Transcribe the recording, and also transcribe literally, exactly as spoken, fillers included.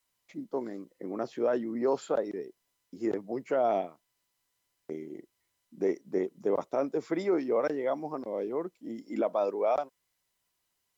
Washington en, en una ciudad lluviosa y de, y de mucha, eh, de, de, de bastante frío, y ahora llegamos a Nueva York y, y la madrugada